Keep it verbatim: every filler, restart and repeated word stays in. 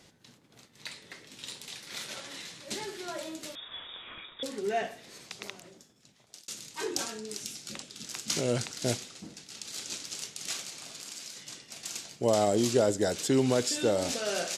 Look at that. I'm done. Uh, wow, you guys got too much too stuff. Much.